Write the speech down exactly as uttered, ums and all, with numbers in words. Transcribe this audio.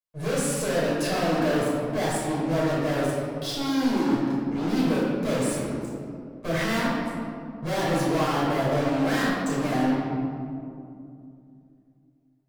This sort of tone goes best with one of those keen, legal persons. Perhaps that is why they're unwrapped again.